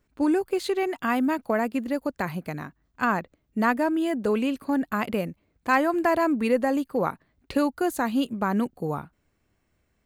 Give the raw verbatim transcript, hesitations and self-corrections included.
ᱯᱩᱞᱚᱠᱮᱥᱤ ᱨᱮᱱ ᱟᱭᱢᱟ ᱠᱚᱲᱟ ᱜᱤᱫᱽᱨᱟᱹ ᱠᱚ ᱛᱟᱦᱮᱸ ᱠᱟᱱᱟ ᱟᱨ ᱱᱟᱜᱟᱢᱤᱭᱟᱹ ᱫᱚᱞᱤᱞ ᱠᱷᱚᱱ ᱟᱡ ᱨᱮᱱ ᱛᱟᱭᱚᱢᱫᱟᱨᱟᱢ ᱵᱤᱨᱟᱹᱫᱟᱹᱞᱤ ᱠᱚᱣᱟᱜ ᱴᱷᱟᱹᱣᱠᱟᱹ ᱥᱟᱸᱦᱤᱡ ᱵᱟᱹᱱᱩᱜ ᱠᱚᱣᱟ ᱾